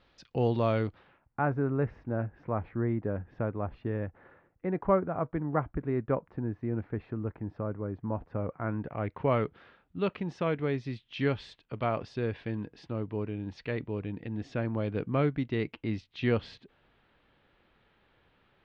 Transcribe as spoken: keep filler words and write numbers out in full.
although as a listener slash reader said last year, in a quote that I've been rapidly adopting as the unofficial Looking Sideways motto, and I quote, "Looking Sideways is just about surfing, snowboarding and skateboarding in the same way that Moby Dick is just..."